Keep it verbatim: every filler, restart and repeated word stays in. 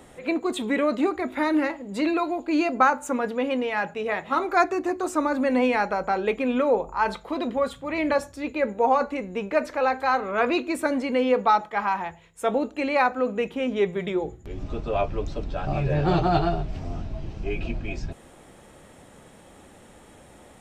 लेकिन कुछ विरोधियों के फैन हैं जिन लोगों की ये बात समझ में ही नहीं आती है। हम कहते थे तो समझ में नहीं आता था, लेकिन लो आज खुद भोजपुरी इंडस्ट्री के बहुत ही दिग्गज कलाकार रवि किशन जी ने ये बात कहा है। सबूत के लिए आप लोग देखिए ये वीडियो। इनको तो आप लोग सब जान ही रहे हैं, एक ही पीस है।